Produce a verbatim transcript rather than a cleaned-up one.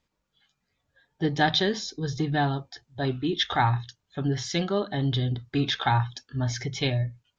The Duchess was developed by Beechcraft from the single-engined Beechcraft Musketeer.